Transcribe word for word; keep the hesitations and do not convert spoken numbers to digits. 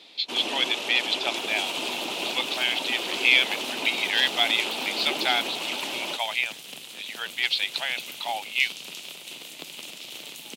destroy this business, tell him down. That's what Clarence did for him and for me and everybody else. I mean, sometimes you can call him, as you heard Biff say, Clarence would call you.